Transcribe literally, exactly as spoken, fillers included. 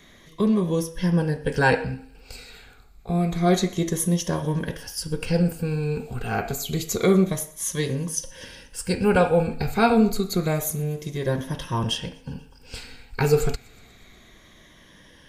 unbewusst permanent begleiten. Und heute geht es nicht darum, etwas zu bekämpfen oder dass du dich zu irgendwas zwingst. Es geht nur darum, Erfahrungen zuzulassen, die dir dann Vertrauen schenken. Also Vertrauen.